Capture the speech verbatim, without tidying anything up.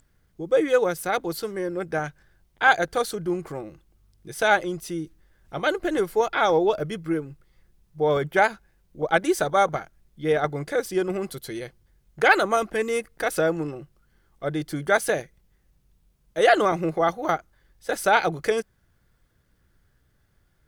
Wɔbɛwie wɔ saa bosome no da a ɛtɔ so dunkron. Ne saa nti, aman mpanimfoɔ a wɔwɔ Abibirem bɔɔ dwa wɔ Addis Ababa yɛɛ agonkɛseɛ no ho ntotoeɛ. Ghana manpanyin kasa mu no, ɔde to dwa sɛ, ɛyɛ no ahohoahoa sɛ saa agonkɛseɛ